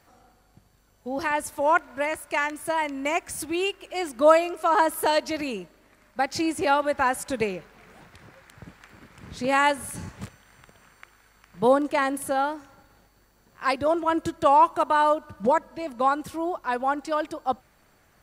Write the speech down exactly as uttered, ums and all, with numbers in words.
who has fought breast cancer and next week is going for her surgery. But she's here with us today. She has bone cancer. I don't want to talk about what they've gone through. I want you all to